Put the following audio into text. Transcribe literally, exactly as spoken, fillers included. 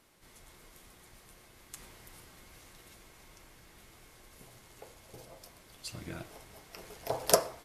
Just like that.